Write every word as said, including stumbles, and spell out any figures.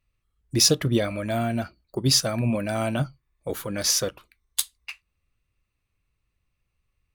Bisatu bya munaana kubisaamu munaana ofuna ssatu.